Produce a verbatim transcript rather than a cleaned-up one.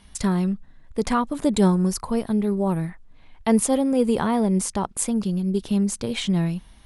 time, the top of the dome was quite underwater, and suddenly the island stopped sinking and became stationary.